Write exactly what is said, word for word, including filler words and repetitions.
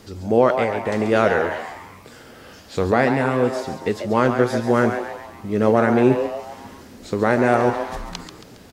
There's more air than the other. So right now it's it's one versus one. You know what I mean? So right now